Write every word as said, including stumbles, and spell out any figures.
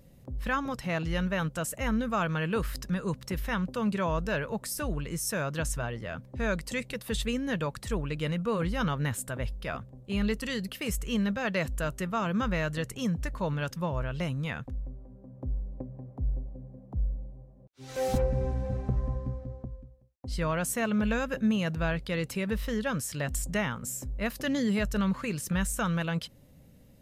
Framåt helgen väntas ännu varmare luft med upp till femton grader och sol i södra Sverige. Högtrycket försvinner dock troligen i början av nästa vecka. Enligt Rydqvist innebär detta att det varma vädret inte kommer att vara länge. Chiara Selmelöv medverkar i T V fyrans Let's Dance. Efter nyheten om skilsmässan mellan